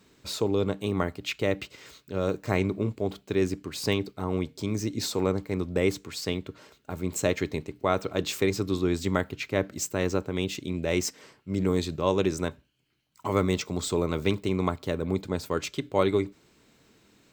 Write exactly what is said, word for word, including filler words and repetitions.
Solana em market cap uh, caindo um vírgula treze por cento a um vírgula quinze por cento e Solana caindo dez por cento a vinte e sete vírgula oitenta e quatro por cento. A diferença dos dois de market cap está exatamente em dez milhões de dólares, né? Obviamente, como Solana vem tendo uma queda muito mais forte que Polygon,